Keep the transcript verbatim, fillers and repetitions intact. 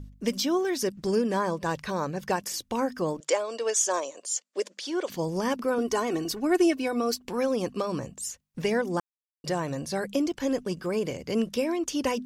The jewelers at Blue Nile dot com have got sparkle down to a science with beautiful lab-grown diamonds worthy of your most brilliant moments. Their lab diamonds are independently graded and guaranteed identical